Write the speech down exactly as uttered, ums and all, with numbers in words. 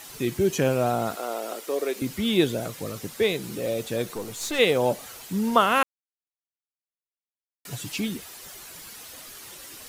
Di più c'è la uh, torre di Pisa, quella che pende, c'è il Colosseo, ma la Sicilia.